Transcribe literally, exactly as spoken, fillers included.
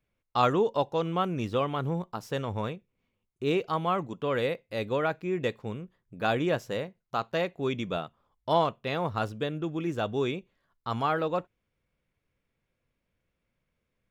আৰু অকণমান নিজৰ মানুহ আছে নহয় এই আমাৰ গোটৰে এগৰাকীৰ দেখোন গাড়ী আছে তাতে কৈ দিবা অঁ তেওঁ হাজবেণ্ডো বুলি যাবই আমাৰ লগত